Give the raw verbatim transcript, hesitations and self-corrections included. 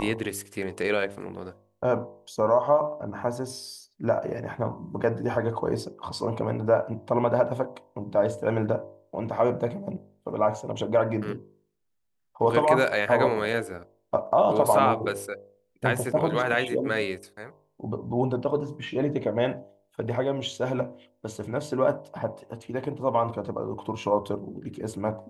يدرس كتير. انت ايه رأيك في الموضوع ده؟ أه بصراحة أنا حاسس لا، يعني إحنا بجد دي حاجة كويسة، خاصة كمان إن ده طالما ده هدفك وأنت عايز تعمل ده وأنت حابب ده كمان، فبالعكس أنا بشجعك جدا. مم. هو وغير طبعا كده يعني حاجة اه مميزة. اه آه هو طبعا صعب و- بس انت وأنت عايز تت... بتاخد الواحد عايز سبيشاليتي، يتميز، فاهم؟ وب- وأنت بتاخد سبيشاليتي كمان، فدي حاجة مش سهلة. بس في نفس الوقت هت... هتفيدك أنت طبعا، كتبقى دكتور شاطر وليك اسمك